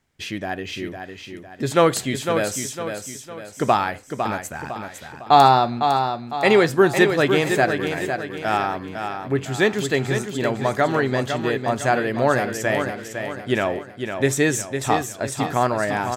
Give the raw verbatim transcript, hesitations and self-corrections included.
issue that issue that issue there's no excuse for this goodbye goodbye and that's that and that's that um um anyways Bruins did play game Saturday night um which was interesting because you know Montgomery mentioned it on Saturday morning saying you know you know this is tough as Steve Conroy asked